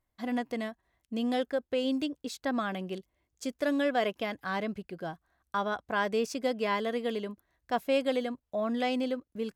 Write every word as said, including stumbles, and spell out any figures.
ഉദാഹരണത്തിന്, നിങ്ങൾക്ക് പെയിന്റിംഗ് ഇഷ്ടമാണെങ്കിൽ, ചിത്രങ്ങൾ വരയ്ക്കാൻ ആരംഭിക്കുക, അവ പ്രാദേശിക ഗാലറികളിലും കഫേകളിലും ഓൺലൈനിലും വിൽക്കാൻ തുടങ്ങുക.